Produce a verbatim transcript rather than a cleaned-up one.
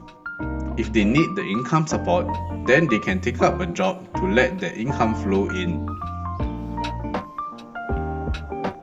If they need the income support, then they can take up a job to let the income flow in.